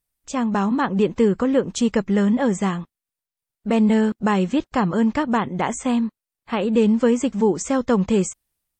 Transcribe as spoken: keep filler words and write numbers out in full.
Trang báo mạng điện tử có lượng truy cập lớn ở dạng banner, bài viết. Cảm ơn các bạn đã xem. Hãy đến với dịch vụ ét e o tổng thể